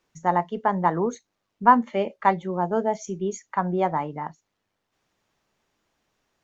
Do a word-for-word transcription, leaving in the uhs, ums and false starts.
de l'equip andalús van fer que el jugador decidís canviar d'aires.